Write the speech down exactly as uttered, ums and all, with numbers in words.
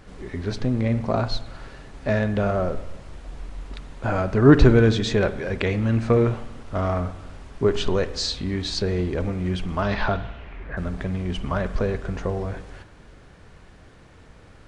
existing game class. And uh, uh, the root of it is you set up a game info, uh, which lets you say, I'm going to use my H U D and I'm going to use my player controller.